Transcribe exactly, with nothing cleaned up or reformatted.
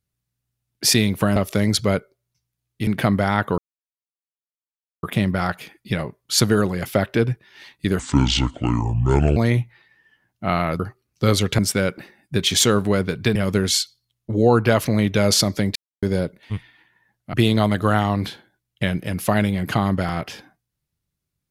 seeing friends of things, but he didn't come back or, or came back, you know, severely affected, either physically or mentally. Uh, those are tens that, that you serve with that didn't, you know, there's war definitely does something to that. Hmm. uh, being on the ground and, and fighting in combat